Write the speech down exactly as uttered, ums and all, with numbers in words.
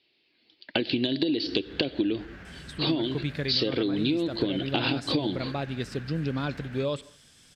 Al final del espectáculo, Kong se reunió con Aja Kong.